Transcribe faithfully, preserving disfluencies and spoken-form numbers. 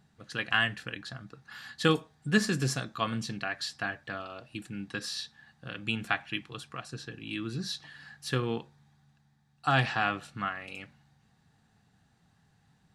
looks like ant, for example. So this is the common syntax that uh, even this uh, Bean Factory post processor uses. So I have my